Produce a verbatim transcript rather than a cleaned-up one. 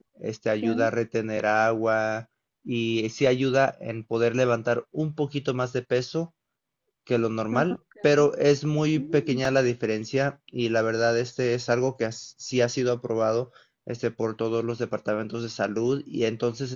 este ayuda a Sí. retener agua y sí ayuda en poder levantar un poquito más de peso que lo normal, Ok. pero es muy Mm, pequeña la diferencia y la verdad este es algo que has- sí ha sido aprobado este por todos los departamentos de salud y entonces